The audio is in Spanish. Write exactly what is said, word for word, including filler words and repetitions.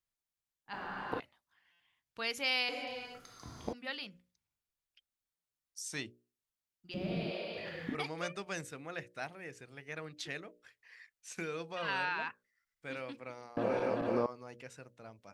Ah, bueno. Puede ser un violín. Sí. Bien. Por un momento pensé en molestarle y decirle que era un chelo, solo para joderla, Ah. pero, pero no, no, no hay que hacer trampa.